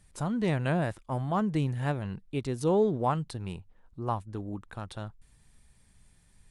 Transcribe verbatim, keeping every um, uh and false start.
Sunday on earth or Monday in heaven, it is all one to me, laughed the woodcutter.